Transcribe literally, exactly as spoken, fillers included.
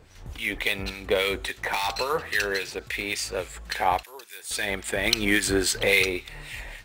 You can go to copper. Here is a piece of copper. The same thing, uses a